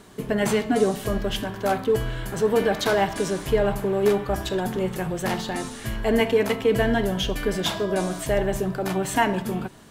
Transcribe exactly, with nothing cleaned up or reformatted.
Éppen ezért nagyon fontosnak tartjuk az óvoda-család között kialakuló jó kapcsolat létrehozását. Ennek érdekében nagyon sok közös programot szervezünk, ahol számítunk